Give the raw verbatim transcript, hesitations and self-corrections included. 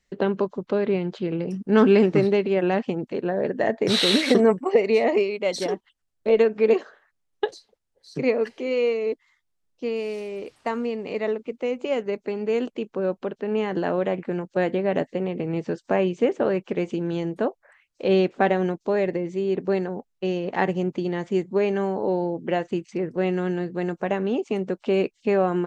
Yo tampoco podría en Chile, no le entendería a la gente, la verdad, entonces no podría vivir allá, pero creo, creo que, que también era lo que te decía, depende del tipo de oportunidad laboral que uno pueda llegar a tener en esos países o de crecimiento, eh, para uno poder decir, bueno, eh, Argentina sí es bueno o Brasil sí es bueno, no es bueno para mí, siento que, que va